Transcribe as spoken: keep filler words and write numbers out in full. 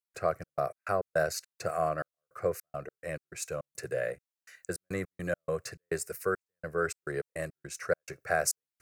talking about how best to honor our co-founder, Andrew Stone, today. As many of you know, today is the first anniversary of Andrew's tragic passing